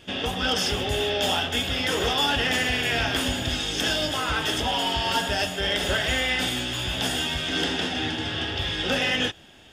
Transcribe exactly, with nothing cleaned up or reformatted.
Well, sure, I think you're running. Still my guitar, that big grand.